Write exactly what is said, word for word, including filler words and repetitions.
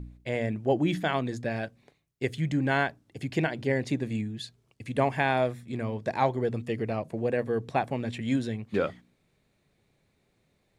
And what we found is that if you do not, if you cannot guarantee the views, if you don't have, you know, the algorithm figured out for whatever platform that you're using, yeah.